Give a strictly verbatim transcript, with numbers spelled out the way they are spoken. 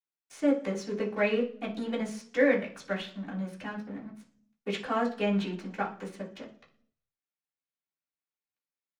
said this with a grave and even a stern expression on his countenance, which caused Genji to drop the subject.